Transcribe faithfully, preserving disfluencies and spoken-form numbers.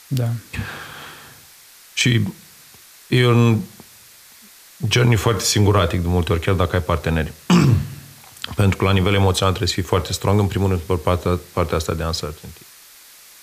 Da. Și e un journey foarte singuratic de multe ori, chiar dacă ai parteneri. Pentru că la nivel emoțional trebuie să fii foarte strong, în primul rând, pe partea, partea asta de uncertainty.